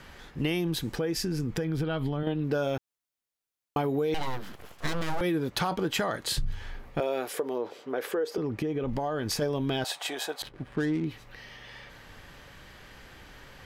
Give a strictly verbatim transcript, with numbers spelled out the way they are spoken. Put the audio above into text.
names and places and things that I've learned uh, my way on my way to the top of the charts. Uh, from a, my first little gig at a bar in Salem, Massachusetts, for free.